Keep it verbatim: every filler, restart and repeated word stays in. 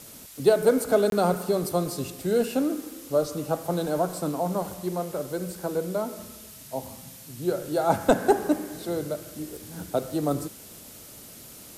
Der Adventskalender hat vierundzwanzig Türchen. Ich weiß nicht, hat von den Erwachsenen auch noch jemand Adventskalender? Auch hier, ja, schön, hat jemand.